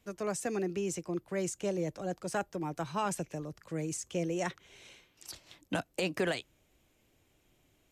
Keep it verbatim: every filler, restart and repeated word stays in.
tulla semmoinen biisi kuin Grace Kelly, että oletko sattumalta haastatellut Grace Kellyä? No en kyllä